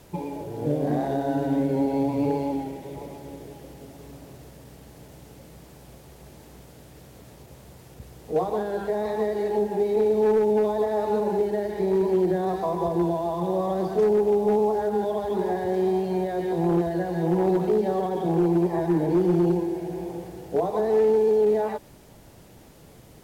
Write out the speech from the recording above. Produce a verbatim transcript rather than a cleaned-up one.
وما كان لمؤمن ولا مؤمنة إذا قضى الله ورسوله أمرا أن يكون لهم الخيرة من أمره ومن